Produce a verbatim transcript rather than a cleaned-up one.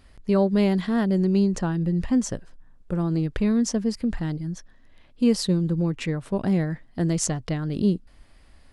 The old man had in the meantime been pensive, but on the appearance of his companions, he assumed a more cheerful air, and they sat down to eat.